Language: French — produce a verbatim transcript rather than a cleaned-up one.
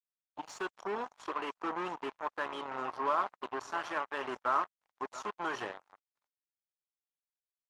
Il se trouve sur les communes des Contamines-Montjoie et de Saint-Gervais-les-Bains, au-dessus de Megève.